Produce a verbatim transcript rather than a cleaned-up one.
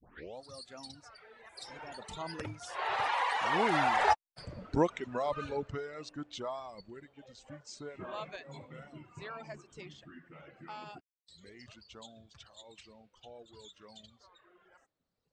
Orwell Jones. They got the Plumleys. Ooh. Brooke and Robin Lopez, good job. Way to get his feet set. Love it. Zero hesitation. Uh, Major Jones, Charles Jones, Caldwell Jones.